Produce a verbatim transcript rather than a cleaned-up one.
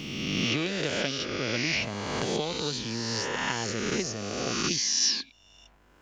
was used as a prison.